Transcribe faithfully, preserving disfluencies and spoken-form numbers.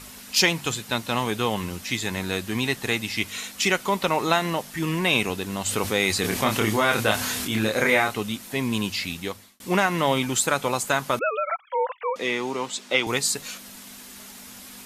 centosettantanove donne uccise nel duemilatredici ci raccontano l'anno più nero del nostro paese per quanto riguarda il reato di femminicidio. Un anno illustrato alla stampa da Eures